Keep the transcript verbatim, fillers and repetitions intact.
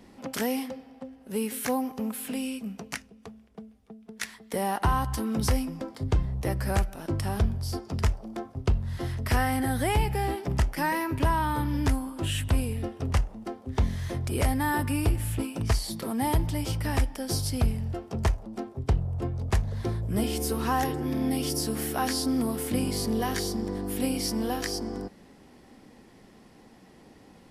Drehen wie Funken fliegen, der Atem singt, der Körper tanzt. Keine Regeln, kein Plan, nur Spiel. Die Energie fließt, Unendlichkeit das Ziel. Nicht zu halten, nicht zu fassen, nur fließen lassen, fließen lassen.